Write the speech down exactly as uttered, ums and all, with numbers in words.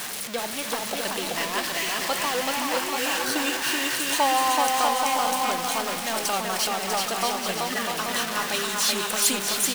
ยอมให้ตามปกตินะเพราะตอนมันคือคือพอพอเหมือนพอหลังจอมาเราจะต้องเหมือนต้องเอาทางไปฉีดวัคซีน